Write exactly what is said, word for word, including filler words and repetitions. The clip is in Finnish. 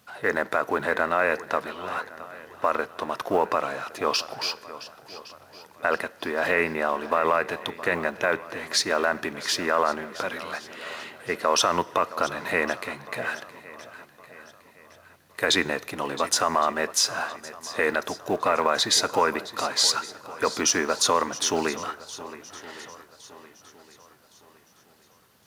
enempää kuin heidän ajettavillaan, varrettomat kuoparajat joskus. Välkättyjä heiniä oli vain laitettu kengän täytteeksi ja lämpimiksi jalan ympärille, eikä osannut pakkanen heinäkenkään. Käsineetkin olivat samaa metsää, heinätukku karvaisissa koivikkaissa, jo pysyivät sormet sulina.